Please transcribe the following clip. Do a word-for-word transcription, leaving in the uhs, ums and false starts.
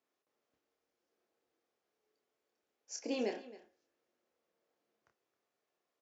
скример